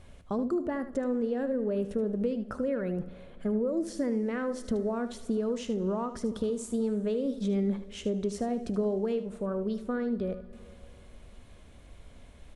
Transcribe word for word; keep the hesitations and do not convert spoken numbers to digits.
I'll go back down the other way through the big clearing, and we'll send Mouse to watch the ocean rocks in case the invasion should decide to go away before we find it.